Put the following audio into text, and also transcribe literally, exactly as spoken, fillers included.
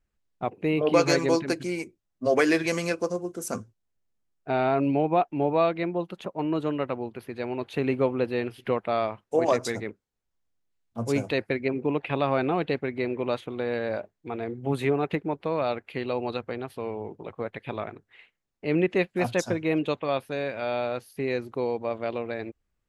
আপনি কি মোবা ভাই গেম গেম টেম বলতে কি মোবাইলের গেমিং এর কথা বলতেছেন? আর মোবা মোবা গেম বলতে হচ্ছে অন্য জনরাটা বলতেছি, যেমন হচ্ছে লিগ অফ লেজেন্ডস, ডটা, ও ওই টাইপের আচ্ছা। গেম। ওই আচ্ছা। টাইপের গেম গুলো খেলা হয় না, ওই টাইপের গেম গুলো আসলে মানে বুঝিও না ঠিক মতো, আর খেলাও মজা পাই না, সো ওগুলো খুব একটা খেলা হয় না। এমনিতে এফপিএস আচ্ছা। টাইপের গেম যত আছে, সিএস গো বা ভ্যালোরেন্ট,